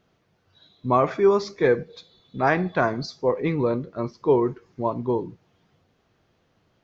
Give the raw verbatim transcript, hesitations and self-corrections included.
Murphy was capped nine times for England and scored one goal.